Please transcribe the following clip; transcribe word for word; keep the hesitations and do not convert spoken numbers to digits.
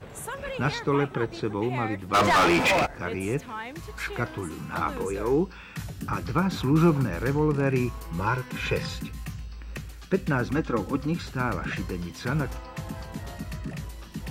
Na stole pred sebou mali dva balíčky kariet, škatuľu nábojov a dva služobné revolvery Mark šesť. pätnásť metrov od nich stála šibenica, na